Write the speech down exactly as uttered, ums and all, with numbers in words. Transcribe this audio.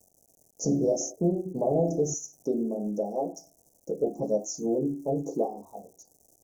Zum Ersten mangelt es dem Mandat der Operation an Klarheit.